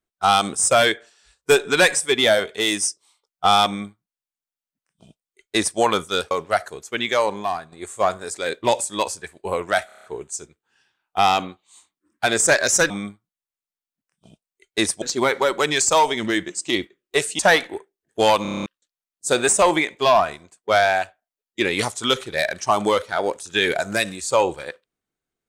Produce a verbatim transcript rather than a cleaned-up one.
Um, so the, the next video is, um, is one of the world records. When you go online, you'll find there's lots and lots of different world records. And, um, and essentially, is when you're solving a Rubik's Cube, if you take one, so they're solving it blind, where, you know, you have to look at it and try and work out what to do, and then you solve it.